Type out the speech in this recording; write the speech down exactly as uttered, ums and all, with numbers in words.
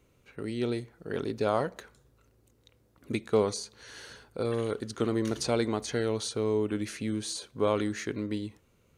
really, really dark, because uh, it's gonna be metallic material, so the diffuse value shouldn't be